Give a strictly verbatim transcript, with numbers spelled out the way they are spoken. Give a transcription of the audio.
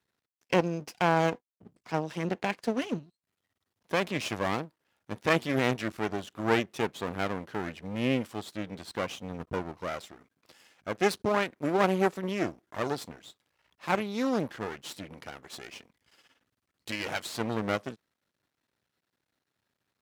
And uh, I'll hand it back to Wayne. Thank you, Siobhan. And thank you, Andrew, for those great tips on how to encourage meaningful student discussion in the POGIL classroom. At this point, we want to hear from you, our listeners. How do you encourage student conversation? Do you have similar methods?